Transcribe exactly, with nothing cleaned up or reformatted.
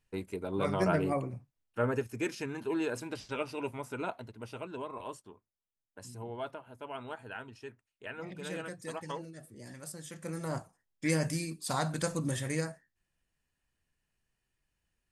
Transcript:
زي كده، الله ينور واخدين عليك. المقاولة. فما تفتكرش ان انت تقول لي اصل انت شغال شغل في مصر، لا انت تبقى شغال لبره اصلا. بس هو بقى طبعا طبعا واحد عامل شركه، يعني انا يعني في ممكن اجي انا شركات سيادة بصراحه اللي اهو. انا في، يعني مثلا الشركة اللي انا فيها دي ساعات بتاخد مشاريع